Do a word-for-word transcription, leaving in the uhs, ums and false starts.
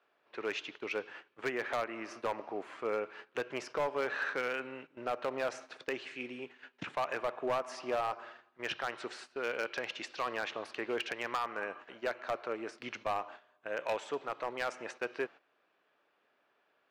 turyści, którzy wyjechali z domków letniskowych, natomiast w tej chwili trwa ewakuacja mieszkańców z części Stronia Śląskiego. Jeszcze nie mamy, jaka to jest liczba osób, natomiast niestety